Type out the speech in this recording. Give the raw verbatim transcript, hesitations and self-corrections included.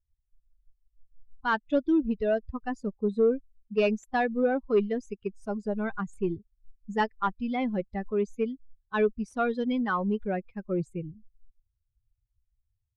পাত্ৰটোৰ ভিতৰত থকা চকুযোৰ গেংষ্টাৰবোৰৰ শল্য চিকিৎসকজনৰ আছিল, যাক আটিলাই হত্যা কৰিছিল আৰু পিছৰজনে নাওমিক ৰক্ষা কৰিছিল।